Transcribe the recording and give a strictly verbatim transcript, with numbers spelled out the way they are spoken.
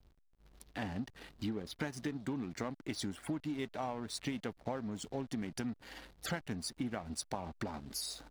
And U S President Donald Trump issues forty-eight hour Strait of Hormuz ultimatum, threatens Iran's power plants.